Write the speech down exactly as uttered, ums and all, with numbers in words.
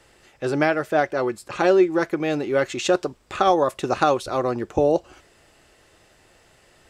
As a matter of fact, I would highly recommend that you actually shut the power off to the house out on your pole.